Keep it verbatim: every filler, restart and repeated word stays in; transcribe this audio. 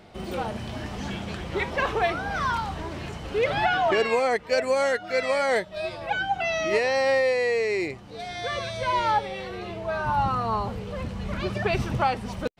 Keep going. Keep going. Good work, good work, good work. Keep going. Yay. Good job, Annie. Well, this patient prize is for